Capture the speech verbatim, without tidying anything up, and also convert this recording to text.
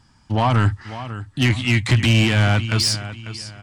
water. Water. You you could be uh, a,